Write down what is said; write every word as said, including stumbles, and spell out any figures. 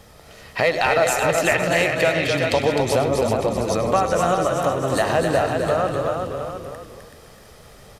هاي الاعراس مثل عندنا هيك كان يجي طبل وزمر ومطبل وزمر، بعد ما هلا لهلا